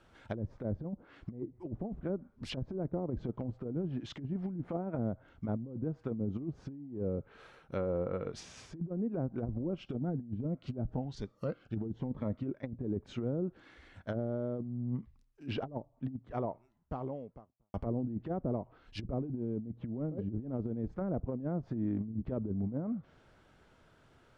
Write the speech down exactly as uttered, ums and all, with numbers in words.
à la citation. Mais au fond, Fred, je suis assez d'accord avec ce constat-là. Ce que j'ai voulu faire à ma modeste mesure, c'est euh, euh, donner la, la voix justement à des gens qui la font, cette ouais. révolution tranquille intellectuelle. Euh, alors, les, alors, parlons, par, parlons des quatre. Alors, j'ai parlé de McEwen, ouais. j'y reviens dans un instant. La première, c'est Melika Abdelmoumen.